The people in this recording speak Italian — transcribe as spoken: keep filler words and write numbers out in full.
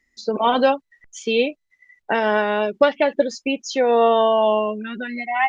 questo modo, sì. Eh, qualche altro spizio me lo toglierei,